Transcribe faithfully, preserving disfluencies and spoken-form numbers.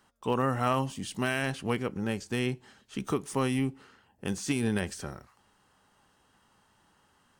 Go to her house, you smash, wake up the next day, she cook for you, and see you the next time.